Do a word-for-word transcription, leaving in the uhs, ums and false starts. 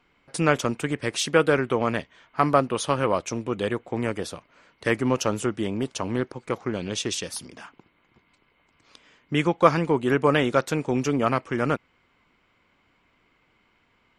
같은 날 전투기 백십여 대를 동원해 한반도 서해와 중부 내륙 공역에서 대규모 전술 비행 및 정밀 폭격 훈련을 실시했습니다. 미국과 한국, 일본의 이 같은 공중연합훈련은